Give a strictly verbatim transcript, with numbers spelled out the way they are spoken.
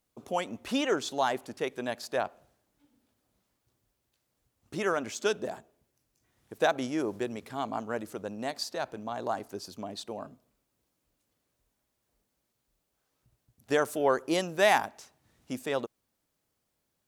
a point in Peter's life to take the next step. Peter understood that. If that be you, bid me come. I'm ready for the next step in my life. This is my storm. Therefore, in that, he failed to